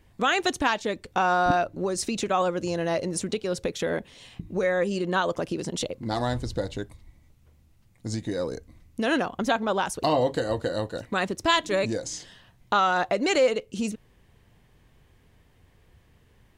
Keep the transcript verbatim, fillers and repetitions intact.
Ryan Fitzpatrick uh, was featured all over the internet in this ridiculous picture where he did not look like he was in shape. Not Ryan Fitzpatrick. Ezekiel Elliott. No, no, no. I'm talking about last week. Oh, okay, okay, okay. Ryan Fitzpatrick yes. uh, admitted he's